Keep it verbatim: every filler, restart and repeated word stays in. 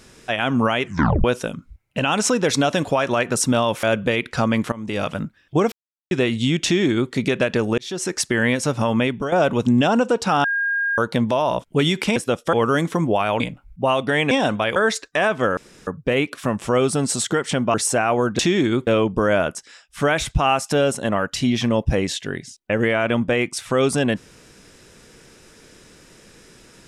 Hey, I'm right with him. And honestly, there's nothing quite like the smell of red bait coming from the oven. What if that you too could get that delicious experience of homemade bread with none of the time work involved? Well, you can. It's the first ordering from Wild Green. Wild Green and by first ever bake from frozen subscription by sourdough dough breads, fresh pastas, and artisanal pastries. Every item bakes frozen and